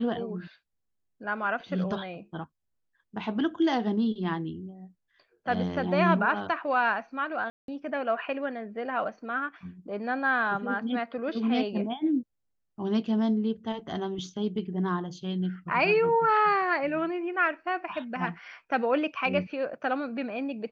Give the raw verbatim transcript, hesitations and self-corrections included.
حلوة قوي. معرفوش. لا معرفش دي تحفة الأغنية. بصراحة، بحب له كل أغانيه يعني. طب آه تصدقي يعني هبقى هو افتح واسمع له اغاني كده، ولو حلوة انزلها واسمعها، لان انا وفي ما أغنية سمعتلوش في أغنية حاجة. كمان أغنية كمان ليه بتاعت أنا مش سايبك ده أنا علشانك برضه بحبها. ايوه الاغنية دي انا عارفاها بحبها. تحفة. طب اقول لك حاجة، في طالما بما انك